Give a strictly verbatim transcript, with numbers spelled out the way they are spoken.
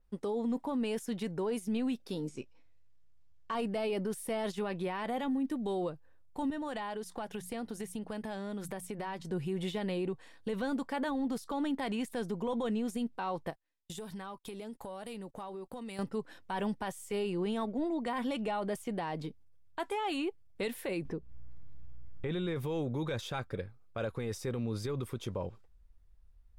no começo de dois mil e quinze. A ideia do Sérgio Aguiar era muito boa: comemorar os quatrocentos e cinquenta anos da cidade do Rio de Janeiro, levando cada um dos comentaristas do Globo News em Pauta, jornal que ele ancora e no qual eu comento, para um passeio em algum lugar legal da cidade. Até aí, perfeito. Ele levou o Guga Chakra para conhecer o Museu do Futebol.